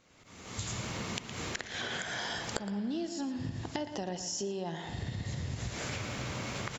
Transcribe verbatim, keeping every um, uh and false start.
Коммунизм — это Россия.